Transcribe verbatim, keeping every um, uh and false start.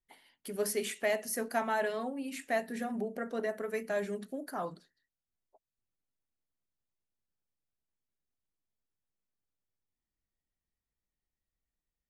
Que você espeta o seu camarão e espeta o jambu para poder aproveitar junto com o caldo.